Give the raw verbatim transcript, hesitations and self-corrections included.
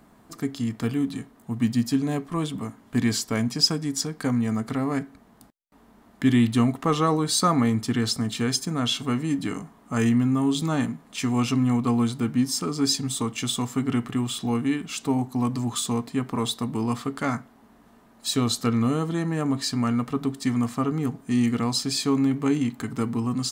какие-то люди. Убедительная просьба. Перестаньте садиться ко мне на кровать. Перейдем к, пожалуй, самой интересной части нашего видео, а именно узнаем, чего же мне удалось добиться за семьсот часов игры при условии, что около двухсот я просто был АФК. Все остальное время я максимально продуктивно фармил и играл сессионные бои, когда было настроение.